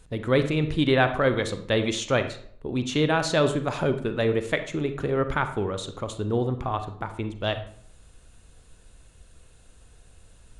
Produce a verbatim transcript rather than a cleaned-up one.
They greatly impeded our progress up Davis Strait, but we cheered ourselves with the hope that they would effectually clear a path for us across the northern part of Baffin's Bay.